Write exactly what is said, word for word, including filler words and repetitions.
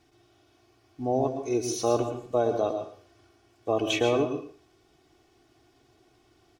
More is served by the Walsall.